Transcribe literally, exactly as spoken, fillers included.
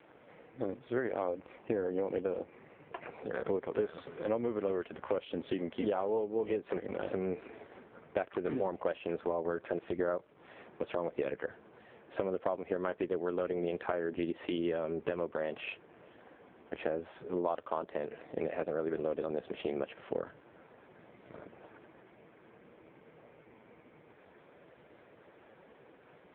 It's very odd. Here, you want me to yeah, look at this? And I'll move it over to the questions so you can keep... Yeah, we'll, we'll get some, some back to the form questions while we're trying to figure out what's wrong with the editor. Some of the problem here might be that we're loading the entire G D C um, demo branch, which has a lot of content, and it hasn't really been loaded on this machine much before.